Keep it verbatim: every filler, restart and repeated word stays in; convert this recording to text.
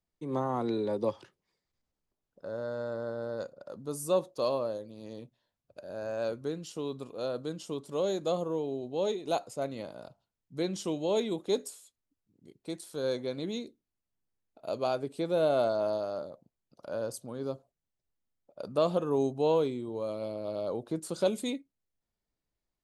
مع الضهر. آآ بالضبط آه، يعني آآ بنش ودر آآ بنش وتراي، ضهر وباي، لأ ثانية، بنش وباي وكتف، كتف جانبي، آآ بعد كده آآ اسمه إيه ده، ضهر وباي و وكتف خلفي.